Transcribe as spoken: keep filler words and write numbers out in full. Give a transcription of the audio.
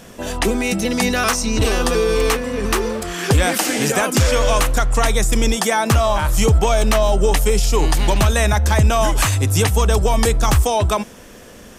We meeting me now, see them. Yeah, is that the show of Kakra? Yes, me ya no. If your boy no, wo fish show. But my lane I kind know. It's here for the one make a fog.